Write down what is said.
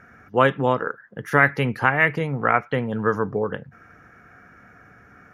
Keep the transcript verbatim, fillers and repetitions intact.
White water, attracting kayaking, rafting and riverboarding.